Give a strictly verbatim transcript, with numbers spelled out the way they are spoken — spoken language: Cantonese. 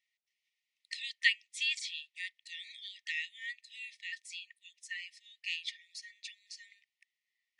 確定支持粵港澳大灣區發展國際科技創新中心